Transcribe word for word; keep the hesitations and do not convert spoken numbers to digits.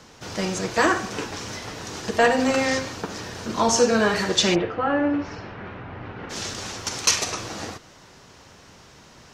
things like that. Put that in there. I'm also going to have a change of clothes.